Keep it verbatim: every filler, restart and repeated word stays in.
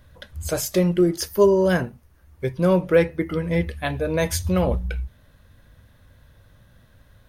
sustained to its full length, with no break between it and the next note.